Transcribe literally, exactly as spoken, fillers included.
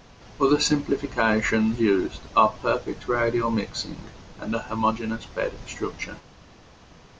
Other simplifications used are perfect radial mixing and a homogeneous bed structure.